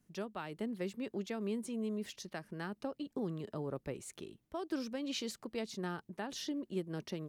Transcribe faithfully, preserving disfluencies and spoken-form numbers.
Joe Biden weźmie udział między innymi w szczytach NATO i Unii Europejskiej. Podróż będzie się skupiać na dalszym jednoczeniu